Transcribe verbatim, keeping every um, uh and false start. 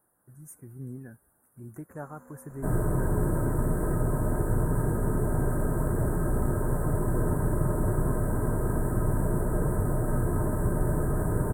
Après le disque vinyle, il déclara posséder l'équivalent de